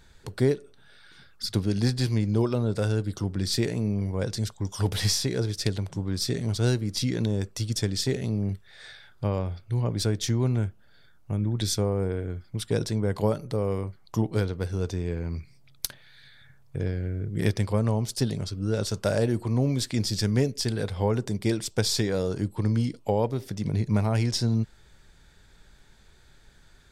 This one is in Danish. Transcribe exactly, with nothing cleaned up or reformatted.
på gæld. Så du ved, lidt ligesom i nullerne, der havde vi globaliseringen, hvor alting skulle globaliseres, vi talte om globalisering, og så havde vi i tierne digitaliseringen, og nu har vi så i tyverne, og nu er det så, øh, nu skal alting være grønt, og glo- eller hvad hedder det, øh, øh, den grønne omstilling og så videre. Altså der er et økonomisk incitament til at holde den gældsbaserede økonomi oppe, fordi man, man har hele tiden